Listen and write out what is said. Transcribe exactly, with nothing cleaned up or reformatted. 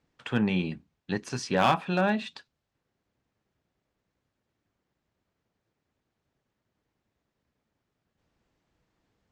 Tournee. Letztes Jahr vielleicht?